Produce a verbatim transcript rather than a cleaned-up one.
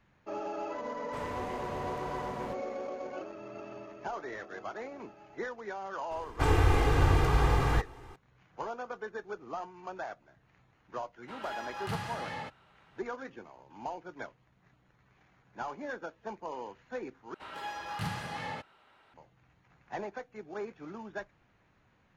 Howdy, everybody. Here we are all ready for another visit with Lum and Abner, brought to you by the makers of Porridge, the original malted milk. Now, here's a simple, safe, an effective way to lose ex-